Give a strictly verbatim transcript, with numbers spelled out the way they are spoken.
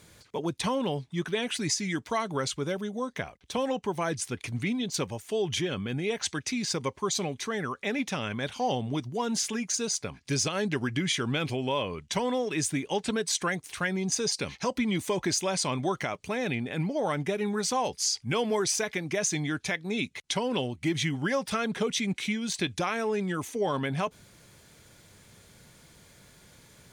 But with Tonal, you can actually see your progress with every workout. Tonal provides the convenience of a full gym and the expertise of a personal trainer anytime at home with one sleek system. Designed to reduce your mental load, Tonal is the ultimate strength training system, helping you focus less on workout planning and more on getting results. No more second-guessing your technique. Tonal gives you real-time coaching cues to dial in your form and help